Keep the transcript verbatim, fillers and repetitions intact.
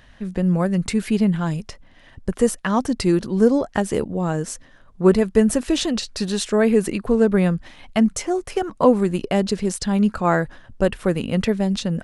have been more than two feet in height, but this altitude, little as it was, would have been sufficient to destroy his equilibrium and tilt him over the edge of his tiny car but for the intervention